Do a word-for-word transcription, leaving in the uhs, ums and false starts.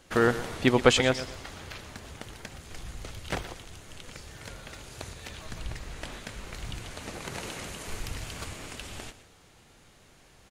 For people pushing us.